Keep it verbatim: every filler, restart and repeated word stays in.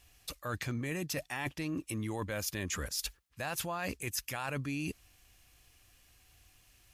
are committed to acting in your best interest. That's why it's gotta be